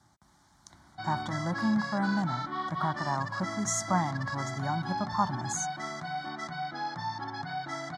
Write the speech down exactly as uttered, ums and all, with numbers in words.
After looking for a minute, the crocodile quickly sprang towards the young hippopotamus.